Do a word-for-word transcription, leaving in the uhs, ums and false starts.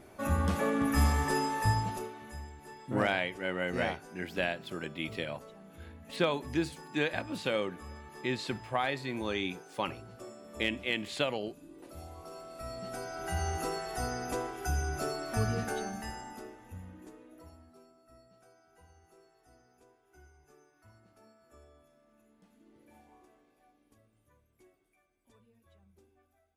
Right, right, right, right. Yeah. There's that sort of detail. So this the episode is surprisingly funny and, and subtle.